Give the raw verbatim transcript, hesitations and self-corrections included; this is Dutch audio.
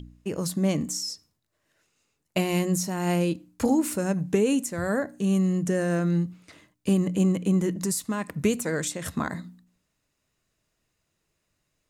als mens. En zij proeven beter in de, in, in, in de, de smaak bitter, zeg maar.